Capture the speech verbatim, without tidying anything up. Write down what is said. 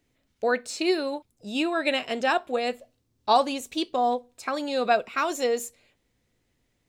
Or two, you are going to end up with all these people telling you about houses